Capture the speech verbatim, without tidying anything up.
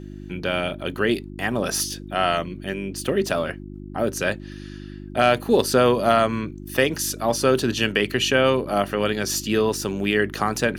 and uh, a great analyst um, and storyteller, I would say. Uh, cool. So um, thanks also to the Jim Bakker Show uh, for letting us steal some weird content